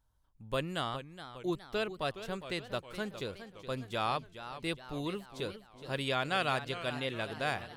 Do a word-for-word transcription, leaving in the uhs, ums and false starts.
बन्ना उत्तर, पच्छम ते दक्खन च पंजाब ते पूरब च हरियाणा राज्य कन्नै लगदा ऐ।